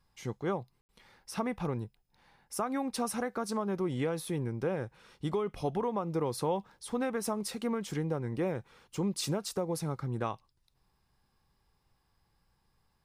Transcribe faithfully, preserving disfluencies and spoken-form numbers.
주셨고요. 삼이팔오님, 쌍용차 사례까지만 해도 이해할 수 있는데 이걸 법으로 만들어서 손해배상 책임을 줄인다는 게 좀 지나치다고 생각합니다.